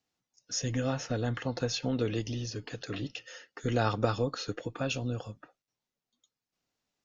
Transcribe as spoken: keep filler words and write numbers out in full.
C'est grâce à l'implantation de l'Église catholique que l'art baroque se propage en Europe.